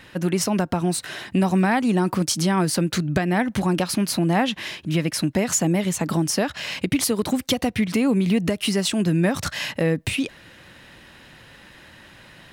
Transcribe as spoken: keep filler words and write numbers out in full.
Adolescent d'apparence normale, il a un quotidien euh, somme toute banal pour un garçon de son âge. Il vit avec son père, sa mère et sa grande sœur. Et puis il se retrouve catapulté au milieu d'accusations de meurtre, euh, puis